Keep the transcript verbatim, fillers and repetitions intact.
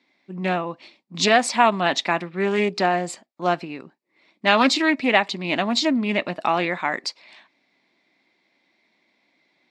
know just how much God really does love you. Now, I want you to repeat after me, and I want you to mean it with all your heart.